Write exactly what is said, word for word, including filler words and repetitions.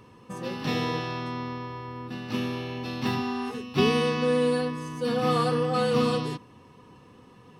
Pimeässä harhaillaan.